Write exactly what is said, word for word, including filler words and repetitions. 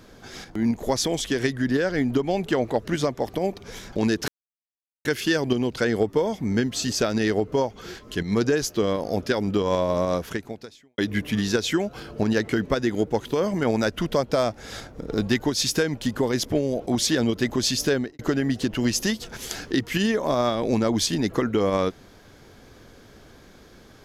Une croissance qui est régulière et une demande qui est encore plus importante. On est très Très fier de notre aéroport, même si c'est un aéroport qui est modeste en termes de euh, fréquentation et d'utilisation. On n'y accueille pas des gros porteurs, mais on a tout un tas d'écosystèmes qui correspondent aussi à notre écosystème économique et touristique. Et puis, euh, on a aussi une école de...